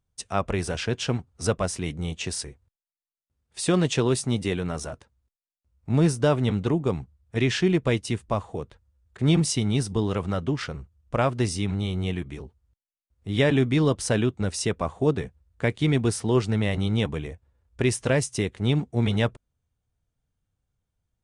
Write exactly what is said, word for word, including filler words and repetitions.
о произошедшем за последние часы. Все началось неделю назад. Мы с давним другом решили пойти в поход. К ним Синис был равнодушен, правда, зимние не любил. Я любил абсолютно все походы, какими бы сложными они ни были. Пристрастие к ним у меня